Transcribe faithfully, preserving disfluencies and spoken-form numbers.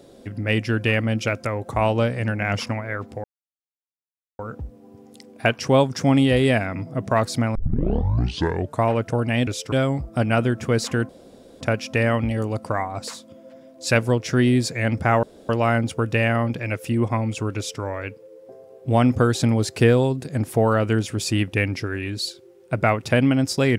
major damage at the Ocala International Airport. At twelve twenty a m, approximately, the Ocala tornado, another twister touched down near La Crosse. Several trees and power lines were downed and a few homes were destroyed. One person was killed and four others received injuries. About ten minutes later,